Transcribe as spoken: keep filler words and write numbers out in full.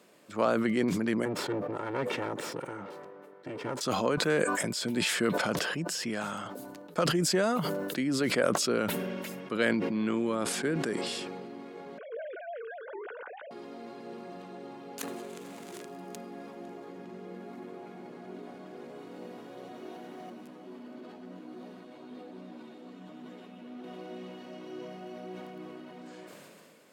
Ritual beginnt mit dem Entzünden einer Kerze. Die Kerze heute entzünde ich für Patricia. Patricia, diese Kerze brennt nur für dich.